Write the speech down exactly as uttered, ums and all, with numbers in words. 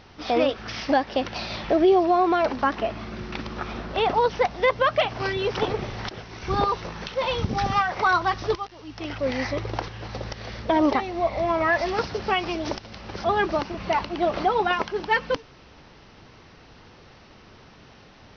Snakes. Bucket. It'll be a Walmart bucket. It will say, the bucket we're using will say Walmart. Well, that's the bucket we think we're using. I'm not. Say Walmart, unless we find any other buckets that we don't know about, because that's the